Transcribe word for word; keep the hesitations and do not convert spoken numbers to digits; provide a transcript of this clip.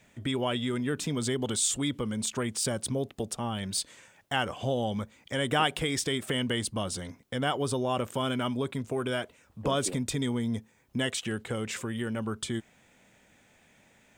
B Y U, and your team was able to sweep them in straight sets multiple times at home, and it got K-State fan base buzzing, and that was a lot of fun, and I'm looking forward to that buzz continuing next year, Coach, for year number two.